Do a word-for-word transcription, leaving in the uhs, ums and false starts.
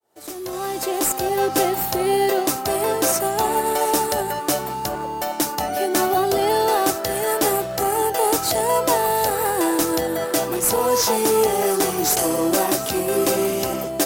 Noites que eu prefiro pensar que não valeu a pena tanto te amar, mas hoje eu estou aqui.